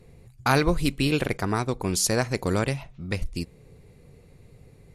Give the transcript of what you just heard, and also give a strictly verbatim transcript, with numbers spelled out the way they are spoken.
Albo hipil recamado con sedas de colores, vestido